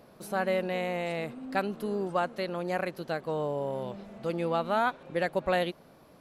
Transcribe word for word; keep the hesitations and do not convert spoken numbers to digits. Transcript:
Zaren e, kantu baten oinarritutako doinu bat da, berako pla egin.